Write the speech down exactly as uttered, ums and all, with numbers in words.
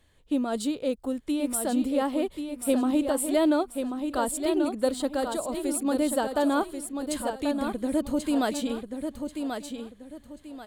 ही माझी एकुलती एक संधी आहे हे माहीत असल्यानं कास्टिंग दिग्दर्शकाच्या ऑफिसमध्ये जाताना छाती धडधडत होती माझी.